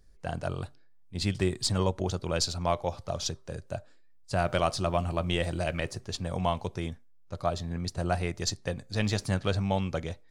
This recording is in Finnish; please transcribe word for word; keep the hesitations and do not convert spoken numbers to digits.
tällä. Niin silti sinne lopussa tulee se sama kohtaus sitten, että sä pelaat sillä vanhalla miehellä ja menet sitten sinne omaan kotiin takaisin, mistä lähit, ja sitten sen sijaan sinne tulee se montage,